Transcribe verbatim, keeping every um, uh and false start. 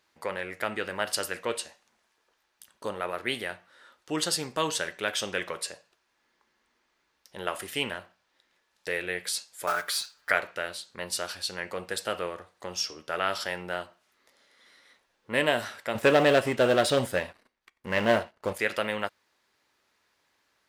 con el cambio de marchas del coche. Con la barbilla, pulsa sin pausa el claxon del coche. En la oficina, telex, fax, cartas, mensajes en el contestador, consulta la agenda. Nena, cancélame la cita de las once. Nena, conciértame una...